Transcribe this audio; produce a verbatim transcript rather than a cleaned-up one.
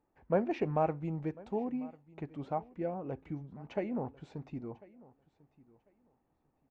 Ma invece Marvin Vettori, che tu sappia, l'hai più... cioè io non l'ho più sentito.